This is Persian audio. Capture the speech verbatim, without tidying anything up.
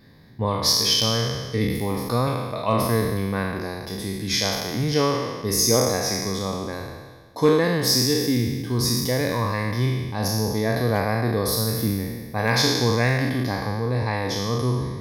مارکس به شتاین، اریک ولفگانگ و آلفرد نیومن بودند که توی پیشرفت این ژانر بسیار تاثیرگذار بودند. کلاً موسیقی فیلم توصیفگر آهنگین از موقعیت و روند داستان فیلمه و نقش پررنگی تو تکامل هیجانات و